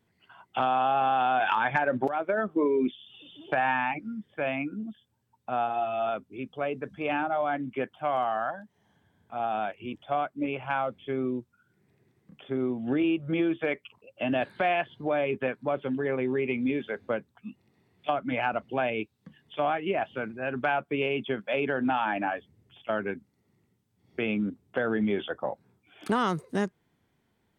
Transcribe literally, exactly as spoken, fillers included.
Uh, I had a brother who sang, sings. Uh, he played the piano and guitar. Uh, he taught me how to to read music in a fast way that wasn't really reading music, but taught me how to play. So, I, yes, at about the age of eight or nine, I started being very musical. Oh, that